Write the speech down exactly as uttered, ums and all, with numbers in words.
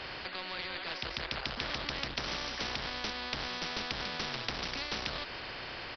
como yo en casa cerrada.